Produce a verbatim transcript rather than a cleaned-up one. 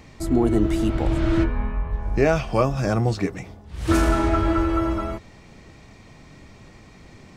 more than people. Yeah, well, animals get me.